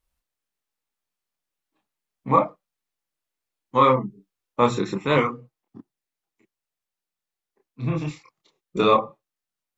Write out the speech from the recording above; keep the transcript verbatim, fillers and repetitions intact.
Ouais, ouais, ah, c'est exceptionnel, hein. C'est ça.